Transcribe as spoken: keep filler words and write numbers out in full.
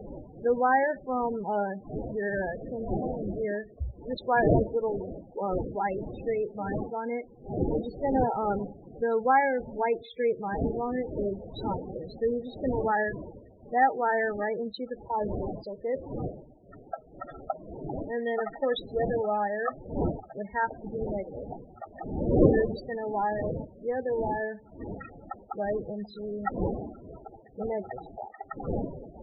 the wire from uh, your uh, transmission here, this wire has little uh, white straight lines on it. We're just gonna, um, the wire with white straight lines on it is positive. So you're just gonna wire that wire right into the positive circuit. And then, of course, the other wire would have to be negative. So you're just going to wire the other wire right into the negative spot.